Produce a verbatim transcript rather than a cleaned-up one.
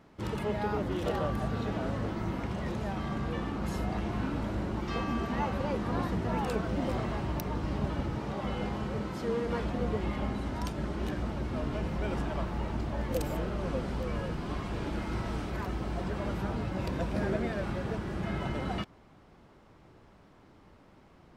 Fotograferen dan.